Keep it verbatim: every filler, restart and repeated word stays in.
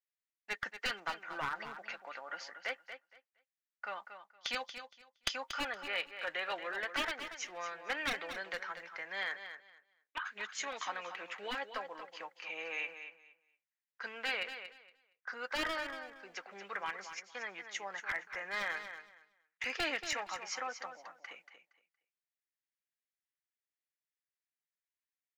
근데 그때는 난 별로 안 행복했거든, 어렸을 때. 그 기억 기억하는 게, 그러니까 내가 원래 다른 유치원 맨날 노는데 다닐 때는 막 유치원 가는 걸 되게 좋아했던 걸로 기억해. 근데 그 다른 그 이제 공부를 많이 시키는 유치원에 갈 때는 되게 유치원 가기 싫어했던 것 같아.